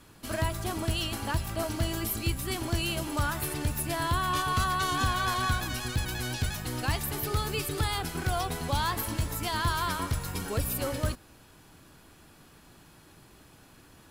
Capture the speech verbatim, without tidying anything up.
Браття ми так втомились від зими масниця, хай все зло візьме пропасниця, бо сьогодні